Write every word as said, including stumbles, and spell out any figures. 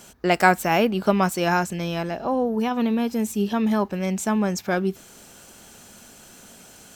like outside, you come out to your house and then you're like, oh, we have an emergency, come help, and then someone's probably